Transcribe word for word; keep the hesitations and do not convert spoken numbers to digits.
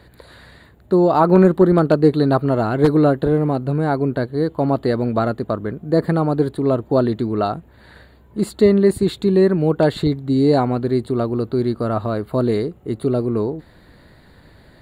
তো আগুনের পরিমাণটা দেখলেন আপনারা, রেগুলেটরের মাধ্যমে আগুনটাকে কমাতে এবং বাড়াতে পারবেন। দেখেন আমাদের চুলার কোয়ালিটিগুলা, স্টেনলেস স্টিলের মোটা শিট দিয়ে আমাদের এই চুলাগুলো তৈরি করা হয়, ফলে এই চুলাগুলো